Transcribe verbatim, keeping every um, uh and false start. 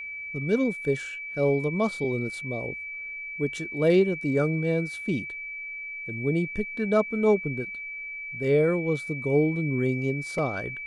The middle fish held a mussel in its mouth, which it laid at the young man's feet, and when he picked it up and opened it, there was the golden ring inside.